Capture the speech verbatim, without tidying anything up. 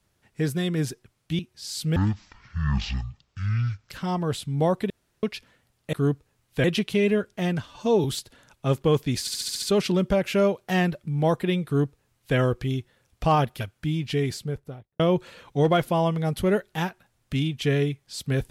His name is B. Smith. He is an e-commerce marketing coach, group educator, and host of both the Social Impact Show and Marketing Group Therapy podcast. b j smith dot co or by following me on Twitter at b j smith.